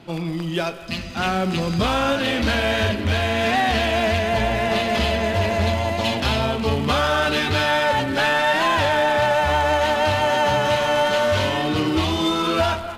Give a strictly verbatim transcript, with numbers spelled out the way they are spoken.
Yacht. I'm a money man, man. I'm a money man, man.